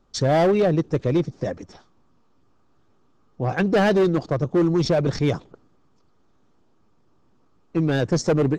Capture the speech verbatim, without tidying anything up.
مساوية للتكاليف الثابتة. وعند هذه النقطة تكون المنشأة بالخيار، إما تستمر